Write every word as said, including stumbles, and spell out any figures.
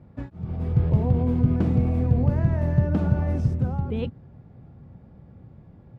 Big